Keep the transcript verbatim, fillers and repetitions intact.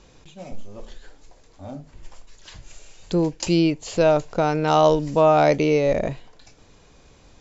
тупица канал баре